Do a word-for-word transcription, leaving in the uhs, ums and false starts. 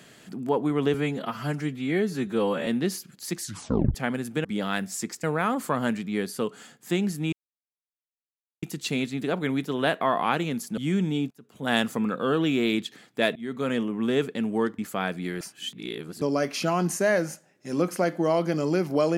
what we were living one hundred years ago. And this sixty-four time, it has been beyond sixty, around for one hundred years. So things need to change, need to upgrade. We need to let our audience know. You need to plan from an early age that you're going to live and work five years. So like Sean says, it looks like we're all going to live well